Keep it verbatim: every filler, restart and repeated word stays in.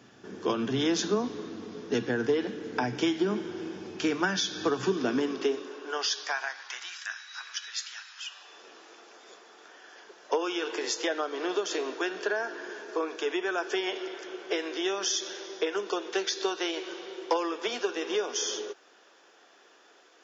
con riesgo de perder aquello que más profundamente nos caracteriza a los cristianos. Hoy el cristiano a menudo se encuentra con que vive la fe en Dios en un contexto de olvido de Dios.